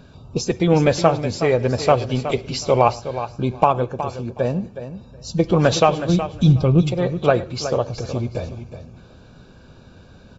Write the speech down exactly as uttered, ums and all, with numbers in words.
Este primul mesaj din seria de mesaje din Epistola lui Pavel către Filipeni. Subiectul mesajului: Introducere la Epistola către Filipeni.